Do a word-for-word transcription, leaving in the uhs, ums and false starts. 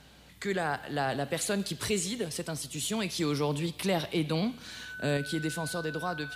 que la, la, la personne qui préside cette institution et qui est aujourd'hui Claire Hédon, euh, qui est défenseur des droits depuis